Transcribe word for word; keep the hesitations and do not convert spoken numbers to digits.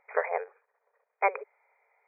for him. And